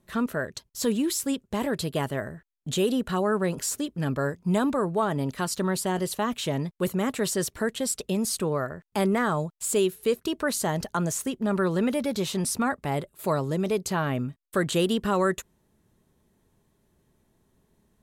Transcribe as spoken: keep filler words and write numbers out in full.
comfort, so you sleep better together. J D Power ranks Sleep Number number one in customer satisfaction with mattresses purchased in-store. And now, save fifty percent on the Sleep Number Limited Edition Smart Bed for a limited time. For J D Power